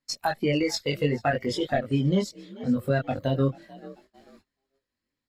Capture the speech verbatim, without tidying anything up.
hacia el ex jefe de Parques y Jardines cuando fue apartado